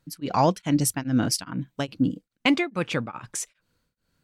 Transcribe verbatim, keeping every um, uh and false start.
we all tend to spend the most on, like meat. Enter ButcherBox.